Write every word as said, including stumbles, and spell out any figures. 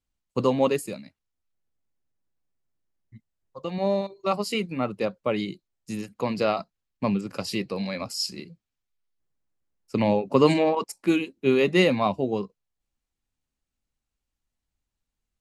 子供ですよね。子供が欲しいとなると、やっぱり事実婚じゃ、まあ、難しいと思いますし、その子供を作る上で、まあ、保護